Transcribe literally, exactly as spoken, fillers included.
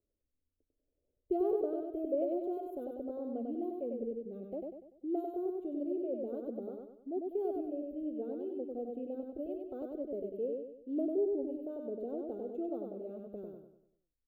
ત્યારબાદ તે બે હજાર સાતમાં મહિલા કેન્દ્રિત નાટક લાગા ચુનરી મે દાગમાં મુખ્ય અભિનેત્રી રાની મુખર્જીના પ્રેમ પાત્ર તરીકે લઘુ ભૂમિકા બજાવતા જોવા મળ્યા હતા.